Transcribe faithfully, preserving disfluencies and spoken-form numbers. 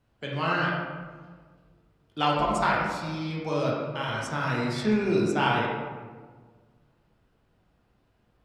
เป็นว่าเราต้องใส่คีย์เวิร์ดอ่าใส่ชื่อใส่